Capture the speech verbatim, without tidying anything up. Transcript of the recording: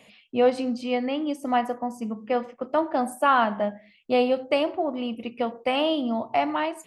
E hoje em dia nem isso mais eu consigo, porque eu fico tão cansada, e aí o tempo livre que eu tenho é mais